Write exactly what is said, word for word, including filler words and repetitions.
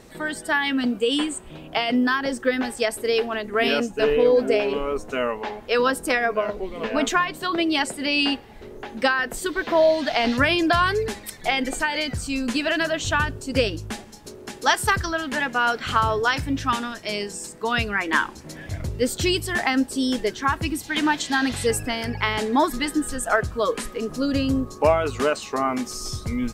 First time in days, and not as grim as yesterday when it rained yesterday the whole day. It was terrible. It was terrible. Yeah. We tried filming yesterday, got super cold and rained on, and decided to give it another shot today. Let's talk a little bit about how life in Toronto is going right now. The streets are empty, the traffic is pretty much non-existent, and most businesses are closed, including bars, restaurants, museums.